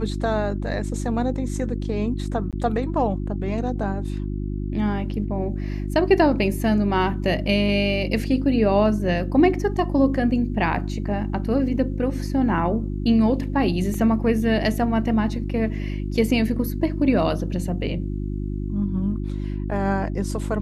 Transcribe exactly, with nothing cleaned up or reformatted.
Hoje tá, tá- essa semana tem sido quente, tá, tá bem bom, tá bem agradável. Ai, que bom. Sabe o que eu tava pensando, Marta? É, eu fiquei curiosa, como é que tu tá colocando em prática a tua vida profissional em outro país? Isso é uma coisa, essa é uma temática que, que assim, eu fico super curiosa pra saber. Uhum. Ah, eu sou formada